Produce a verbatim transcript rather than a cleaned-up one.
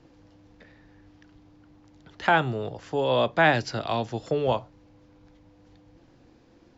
Time for a bite of horror.